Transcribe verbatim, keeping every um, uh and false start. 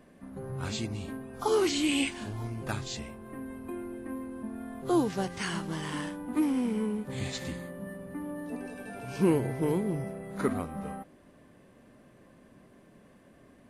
味においしいもんだしUva tavola. Mm. Esti. Grande.